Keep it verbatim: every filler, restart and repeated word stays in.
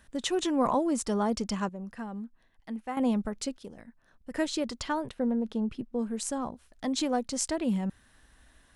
The children were always delighted to have him come, and Fanny in particular, because she had a talent for mimicking people herself, and she liked to study him.